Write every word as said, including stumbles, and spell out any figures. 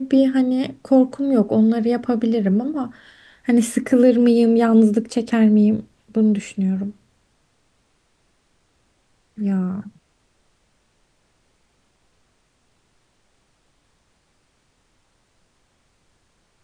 bir hani korkum yok. Onları yapabilirim ama hani sıkılır mıyım, yalnızlık çeker miyim? Bunu düşünüyorum. Ya.